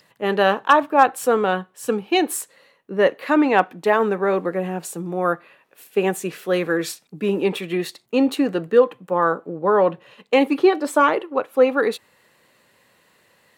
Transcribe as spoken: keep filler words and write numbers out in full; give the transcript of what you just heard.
And uh, I've got some uh, some hints that coming up down the road, we're going to have some more fancy flavors being introduced into the Built Bar world. And if you can't decide what flavor is